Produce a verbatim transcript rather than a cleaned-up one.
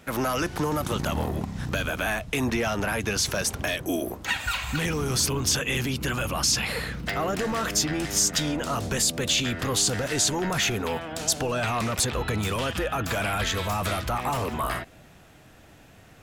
Na Lipno nad Vltavou. w w w tečka indian riders fest tečka e u. Miluju slunce i vítr ve vlasech. Ale doma chci mít stín a bezpečí pro sebe i svou mašinu. Spoléhám na předokenní rolety a garážová vrata Alma.